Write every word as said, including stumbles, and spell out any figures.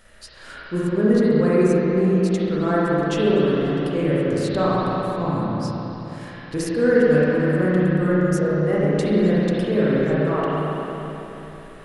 With limited ways and means to provide for the children and care for the stock and farms, discouragement would have rendered the burdens of many too heavy to carry had not